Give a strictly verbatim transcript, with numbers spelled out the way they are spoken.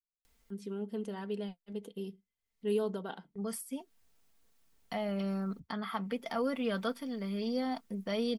انتي ممكن تلعبي لعبة ايه؟ رياضة بقى. بصي، آم، انا حبيت قوي الرياضات اللي هي زي